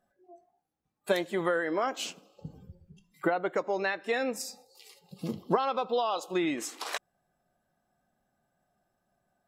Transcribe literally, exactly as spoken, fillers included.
Thank you very much. Grab a couple napkins. Round of applause, please.